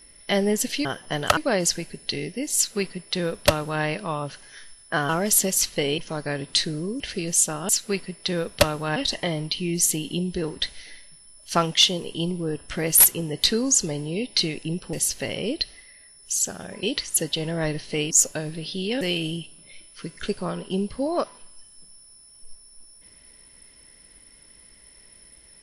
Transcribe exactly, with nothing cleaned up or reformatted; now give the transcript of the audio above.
And there's a few and other ways we could do this. We could do it by way of uh, R S S feed. If I go to Tool for your sites, we could do it by way of and use the inbuilt function in WordPress in the Tools menu to import this feed. So, so generate a feed over here. The, if we click on Import,